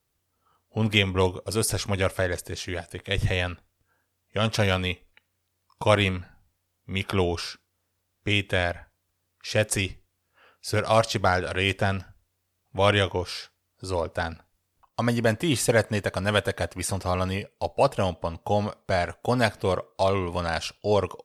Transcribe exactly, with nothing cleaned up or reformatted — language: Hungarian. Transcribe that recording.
Hundgameblog az összes magyar fejlesztésű játék egy helyen. Jancsa Jani, Karim, Miklós, Péter, Seci, Sir Archibald a réten, Varjagos, Zoltán. Amennyiben ti is szeretnétek a neveteket viszont hallani, a patreon pont com per konnektor alulvonás org